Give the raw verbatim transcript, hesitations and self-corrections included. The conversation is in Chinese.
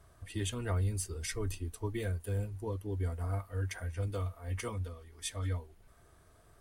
皮生长因子、受体突变等过度表达而产生的癌症的有效药物。